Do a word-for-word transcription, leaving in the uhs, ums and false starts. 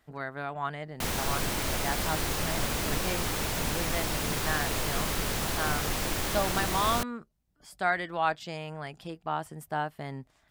wherever I wanted, and if I wanted to my dad's house this night, I'd be like, hey, I'm doing this, I'm doing that, you know. Um, so my mom started watching like Cake Boss and stuff, and